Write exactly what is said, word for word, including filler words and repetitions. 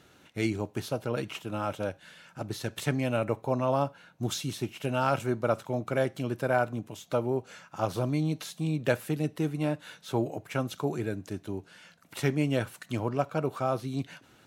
jejího pisatele i čtenáře. Aby se přeměna dokonala, musí si čtenář vybrat konkrétní literární postavu a zaměnit s ní definitivně svou občanskou identitu. K přeměně v knihodlaka dochází